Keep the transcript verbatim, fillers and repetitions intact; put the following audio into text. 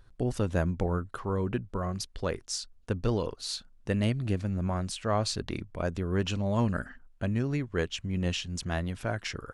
Both of them bore corroded bronze plates, the Billows, the name given the monstrosity by the original owner, a newly rich munitions manufacturer.